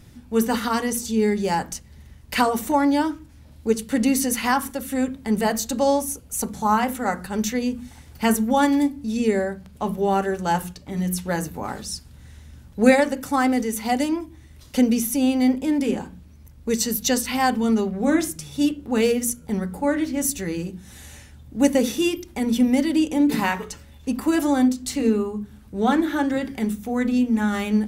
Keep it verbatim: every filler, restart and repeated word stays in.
was the hottest year yet. California, which produces half the fruit and vegetables supply for our country, has one year of water left in its reservoirs. Where the climate is heading can be seen in India, which has just had one of the worst heat waves in recorded history, with a heat and humidity impact equivalent to one hundred forty-nine